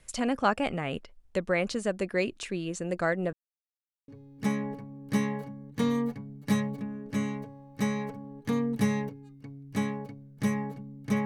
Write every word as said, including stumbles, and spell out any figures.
It's ten o'clock at night. The branches of the great trees in the garden of